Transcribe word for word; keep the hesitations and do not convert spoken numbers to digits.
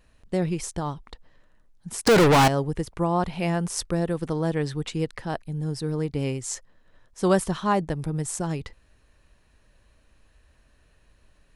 There he stopped, and stood a while with his broad hands spread over the letters which he had cut in those early days, so as to hide them from his sight.